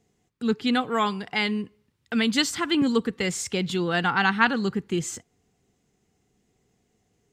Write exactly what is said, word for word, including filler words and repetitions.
Look, you're not wrong. And I mean, just having a look at their schedule, and I, and I had a look at this